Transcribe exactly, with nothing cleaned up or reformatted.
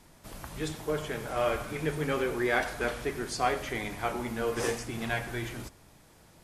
Just a question. Uh, even if we know that it reacts to that particular side chain, how do we know that it's the inactivation